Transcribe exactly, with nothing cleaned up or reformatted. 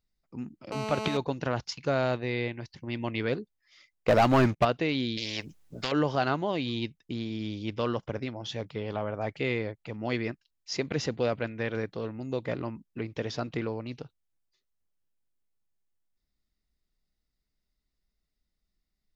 un, un partido contra las chicas de nuestro mismo nivel. Quedamos empate y dos los ganamos y, y dos los perdimos. O sea que la verdad que, que muy bien. Siempre se puede aprender de todo el mundo, que es lo, lo interesante y lo bonito.